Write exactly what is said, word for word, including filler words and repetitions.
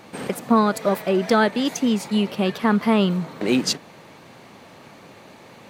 It's part of a Diabetes U K campaign. Each